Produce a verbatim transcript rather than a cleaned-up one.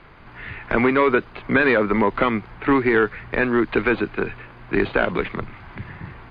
And we know that many of them will come through here en route to visit the, the establishment.